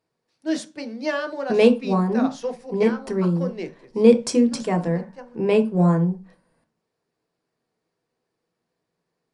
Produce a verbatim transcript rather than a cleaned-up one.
Noi spegniamo la make spinta, one, soffochiamo knit three, a connettersi. Knit two together, make one,